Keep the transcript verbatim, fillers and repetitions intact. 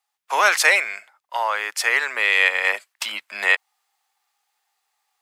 på altanen og tale med din